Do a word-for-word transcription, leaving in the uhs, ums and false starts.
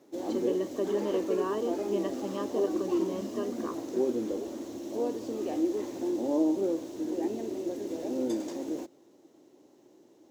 C'è della stagione regolare viene assegnata alla Continental Cup.